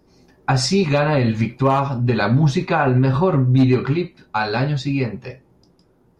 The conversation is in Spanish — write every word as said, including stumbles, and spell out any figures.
Así gana el Victoire de la música al mejor videoclip al año siguiente.